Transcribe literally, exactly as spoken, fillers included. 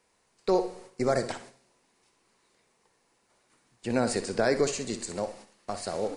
と言われた。受難節第五手術の朝を